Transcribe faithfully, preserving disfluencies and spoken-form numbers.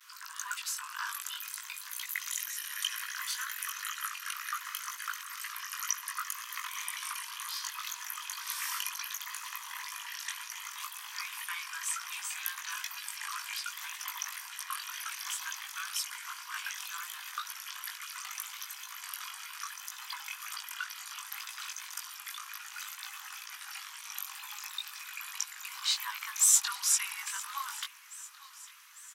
I can still see the monkeys.